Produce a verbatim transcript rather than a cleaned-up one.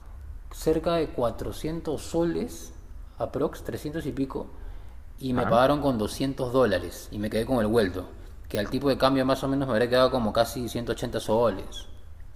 cerca de cuatrocientos soles, aprox, trescientos y pico, y me Ajá. pagaron con doscientos dólares, y me quedé con el vuelto, que al tipo de cambio más o menos me habría quedado como casi ciento ochenta soles.